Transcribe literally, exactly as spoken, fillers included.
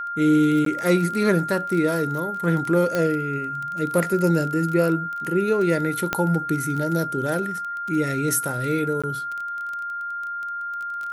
Y hay diferentes actividades, ¿no? Por ejemplo, eh, hay partes donde han desviado el río y han hecho como piscinas naturales y hay estaderos.